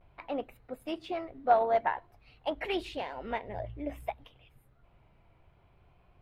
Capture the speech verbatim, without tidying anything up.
en Exposition Boulevard, en Christian Manor, Los Ángeles.